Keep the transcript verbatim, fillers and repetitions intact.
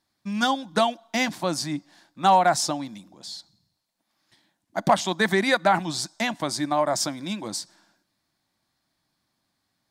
não dão ênfase na oração em línguas. Mas, pastor, deveria darmos ênfase na oração em línguas?